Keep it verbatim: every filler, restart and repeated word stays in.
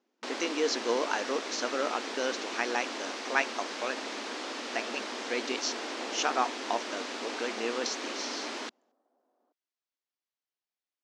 fifteen years ago, I wrote several articles to highlight the plight of polytechnic graduates shut out of the local universities.